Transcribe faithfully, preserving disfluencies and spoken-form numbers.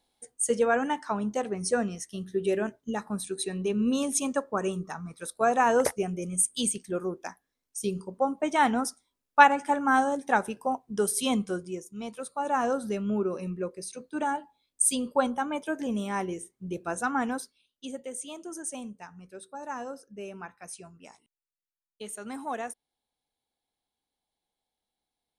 se llevaron a cabo intervenciones que incluyeron la construcción de mil ciento cuarenta metros cuadrados de andenes y ciclorruta, cinco pompeyanos, para el calmado del tráfico, doscientos diez metros cuadrados de muro en bloque estructural, cincuenta metros lineales de pasamanos y setecientos sesenta metros cuadrados de demarcación vial. Estas mejoras